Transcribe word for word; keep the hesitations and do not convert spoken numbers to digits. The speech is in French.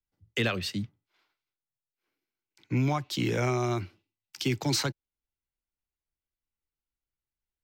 et la Russie? Moi qui, euh, qui est consacré